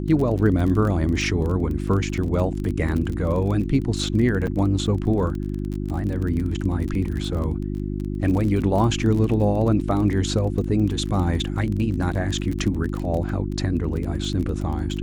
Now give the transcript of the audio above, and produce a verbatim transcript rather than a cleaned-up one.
You well remember, I am sure, when first your wealth began to go, and people sneered at one so poor. I never used my Peter so. And when you'd lost your little all and found yourself a thing despised, I need not ask you to recall how tenderly I sympathized.